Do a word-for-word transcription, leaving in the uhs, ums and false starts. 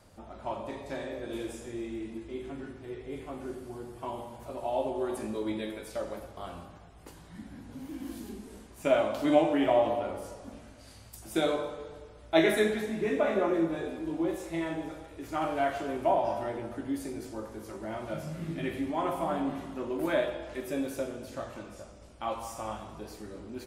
called Dictée, that is a eight hundred word poem of all the words in Moby Dick that start with un. So we won't read all of those. So I guess I would just begin by noting that LeWitt's hand is not actually involved, right, in producing this work that's around us. And if you want to find the LeWitt, it's in the set of instructions outside this room. This